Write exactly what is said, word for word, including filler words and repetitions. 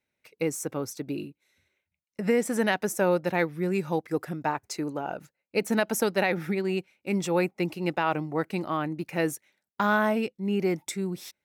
is supposed to be. This is an episode that I really hope you'll come back to, love. It's an episode that I really enjoyed thinking about and working on because I needed to